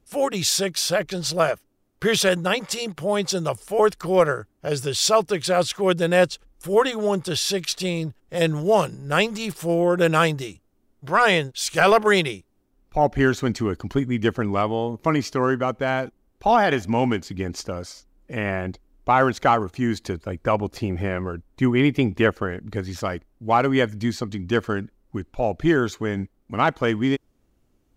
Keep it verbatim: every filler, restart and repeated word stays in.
forty-six seconds left. Pierce had nineteen points in the fourth quarter as the Celtics outscored the Nets forty-one to sixteen and won ninety-four to ninety. Brian Scalabrine. Paul Pierce went to a completely different level. Funny story about that. Paul had his moments against us, and Byron Scott refused to like double team him or do anything different because he's like, why do we have to do something different with Paul Pierce when when I played, we didn't